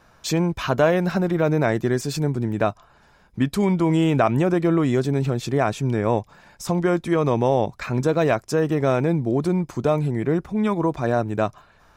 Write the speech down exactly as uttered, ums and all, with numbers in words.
진 바다엔 하늘이라는 아이디를 쓰시는 분입니다. 미투 운동이 남녀 대결로 이어지는 현실이 아쉽네요. 성별 뛰어넘어 강자가 약자에게 가하는 모든 부당 행위를 폭력으로 봐야 합니다.